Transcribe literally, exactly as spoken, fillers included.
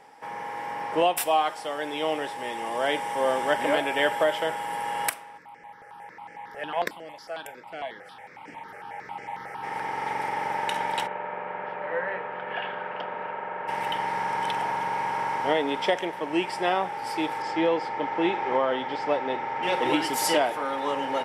glove box are in the owner's manual, right, for recommended yep. air pressure? And also on the side of the tires. All right, and you're checking for leaks now to see if the seal's complete, or are you just letting it yeah, adhesive set? For a little